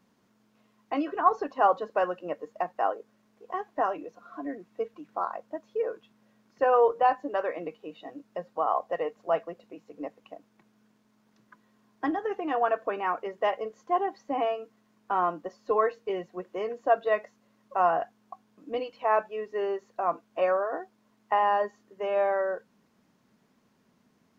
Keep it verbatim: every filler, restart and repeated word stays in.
And you can also tell just by looking at this F value. The F value is one hundred fifty-five. That's huge. So that's another indication as well that it's likely to be significant. Another thing I want to point out is that instead of saying um, the source is within subjects, uh, Minitab uses um, error as their